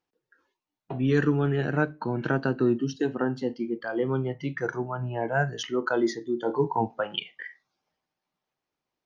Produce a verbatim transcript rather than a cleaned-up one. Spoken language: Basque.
Bi errumaniarrak kontratatu dituzte Frantziatik eta Alemaniatik Errumaniara deslokalizatutako konpainiek.